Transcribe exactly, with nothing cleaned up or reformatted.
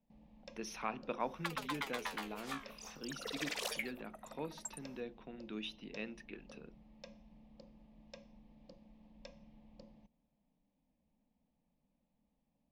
Deshalb brauchen wir das langfristige Ziel der Kostendeckung durch die Entgelte.